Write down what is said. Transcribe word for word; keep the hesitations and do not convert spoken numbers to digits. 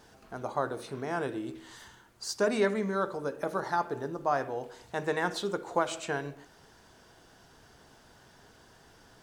and the heart of humanity. Study every miracle that ever happened in the Bible, and then answer the question,